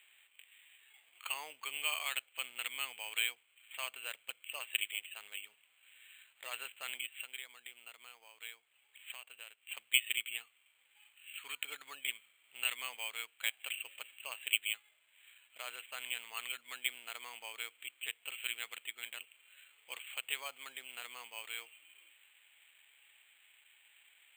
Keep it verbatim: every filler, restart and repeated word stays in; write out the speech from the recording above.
गाँव गंगा आड़त पर नरमे भाव रहे हो सात हजार पचास रुपये किसान भाइयों। राजस्थान की संग्रिया मंडी में नरमे भाव रहे हो सात हजार छब्बीस रुपया। सूरतगढ़ मंडी में नरमे भाव रहे हो इकहत्तर सौ पचास रुपया। राजस्थान की हनुमानगढ़ मंडी में नरमे भाव रहे हो पिछहत्तर सौ रुपया प्रति क्विंटल। और फतेहाबाद मंडी में नरमे भाव रहे हो